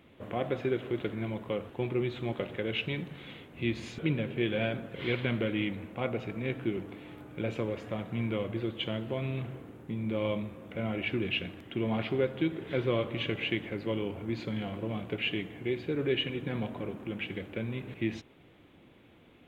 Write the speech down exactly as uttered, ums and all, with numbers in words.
párbeszédet folytatni, nem akar kompromisszumokat keresni, hisz mindenféle érdembeli párbeszéd nélkül leszavazták mind a bizottságban, mind a plenáris ülésen. Tudomásul vettük, ez a kisebbséghez való viszony a román többség részéről, és én itt nem akarok különbséget tenni, hisz